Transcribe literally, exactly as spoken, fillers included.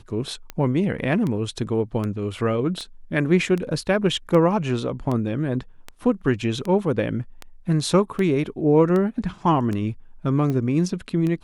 vehicles or mere animals to go upon those roads, and we should establish garages upon them and footbridges over them, and so create order and harmony among the means of communication